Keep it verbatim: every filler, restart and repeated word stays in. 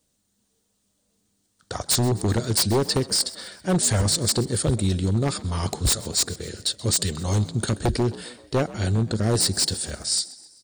Dazu wurde als Lehrtext ein Vers aus dem Evangelium nach Markus ausgewählt, aus dem neunten Kapitel, der einunddreißigste Vers.